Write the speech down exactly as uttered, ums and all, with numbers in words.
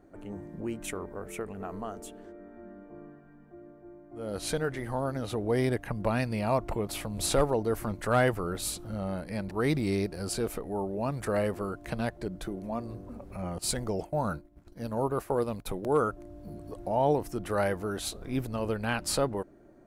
In weeks or, or certainly not months. The Synergy horn is a way to combine the outputs from several different drivers uh, and radiate as if it were one driver connected to one uh, single horn. In order for them to work, all of the drivers, even though they're not subwoofers,